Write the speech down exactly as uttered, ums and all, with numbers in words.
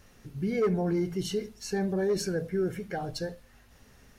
B emolitici sembra essere più efficace